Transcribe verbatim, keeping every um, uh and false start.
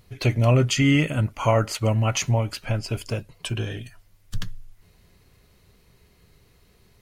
Technology and parts were much more expensive than today.